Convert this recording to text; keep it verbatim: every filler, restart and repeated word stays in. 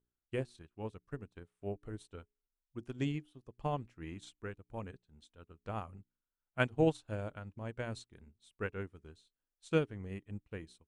Yes, it was a primitive four-poster, with the leaves of the palm tree spread upon it instead of down, and horsehair and my bearskin spread over this, serving me in place of